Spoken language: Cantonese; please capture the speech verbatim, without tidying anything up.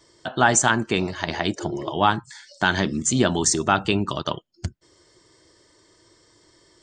拉山徑係喺銅鑼灣，但係唔知有冇小巴經嗰度。